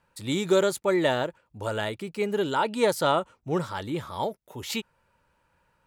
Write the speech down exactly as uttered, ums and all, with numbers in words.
कसलीय गरज पडल्यार भलायकी केंद्र लागीं आसा म्हूण हालीं हांव खोशी.